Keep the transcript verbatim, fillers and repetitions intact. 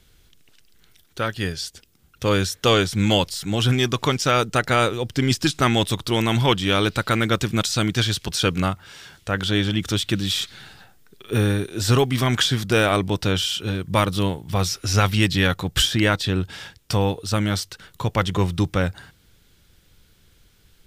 Tak jest. To jest, to jest moc. Może nie do końca taka optymistyczna moc, o którą nam chodzi, ale taka negatywna czasami też jest potrzebna. Także jeżeli ktoś kiedyś y, zrobi wam krzywdę albo też y, bardzo was zawiedzie jako przyjaciel, to zamiast kopać go w dupę,